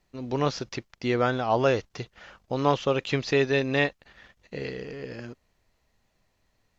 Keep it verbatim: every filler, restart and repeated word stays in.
Bu nasıl tip diye benimle alay etti. Ondan sonra kimseye de ne eee,